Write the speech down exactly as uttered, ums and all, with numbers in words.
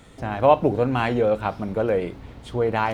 ใช่เพราะว่าปลูกต้นไม้เยอะครับมันก็เลยช่วยได้